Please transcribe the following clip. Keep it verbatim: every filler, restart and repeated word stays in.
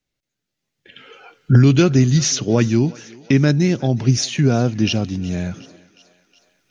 L'odeur des lis royaux émanait en brise suave des jardinières.